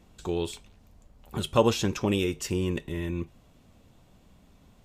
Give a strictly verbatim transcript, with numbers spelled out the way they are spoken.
schools. It was published in twenty eighteen in